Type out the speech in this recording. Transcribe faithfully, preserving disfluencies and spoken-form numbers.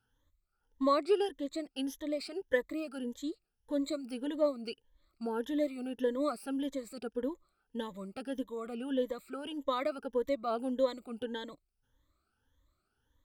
Modular kitchen installation ప్రక్రియ గురించి కొంచెం దిగులుగా ఉంది. మాడ్యులర్ యూనిట్లను అసెంబ్లీ చేసేటప్పుడు నా వంటగది గోడలు లేదా ఫ్లోరింగ్ పాడవకపోతే బాగుండు అనుకుంటున్నాను.